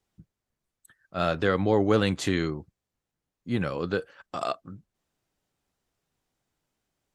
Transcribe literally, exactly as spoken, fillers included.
uh, they're more willing to, you know, the uh,